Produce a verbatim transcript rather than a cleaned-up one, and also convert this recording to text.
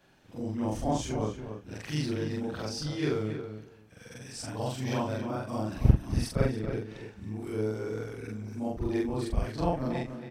convenu en France sur la crise de la démocratie. Euh, c'est un grand sujet en Allemagne, en, en Espagne, euh, le mouvement Podemos par exemple. Mais